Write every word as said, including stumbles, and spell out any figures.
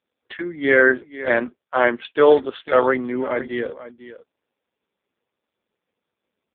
two years, and I'm still discovering new ideas.